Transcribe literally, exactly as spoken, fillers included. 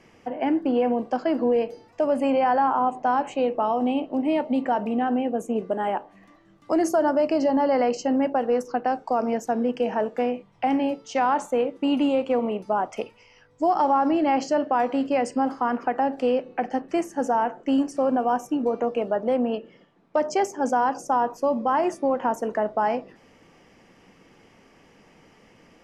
M P A मुंतखब हुए तो वज़ीर आला आफ्ताब शेरपाव ने उन्हें अपनी काबीना में वज़ीर बनाया। उन्नीस सौ नब्बे के जनरल इलेक्शन में परवेज़ खटक कौमी असम्बली के हल्के एन ए चार से पी डी ए के उम्मीदवार थे। वो अवामी नेशनल पार्टी के अजमल खान खटक के अड़तीस हज़ार तीन सौ नवासी वोटों के बदले में पच्चीस हज़ार सात सौ बाईस वोट हासिल कर पाए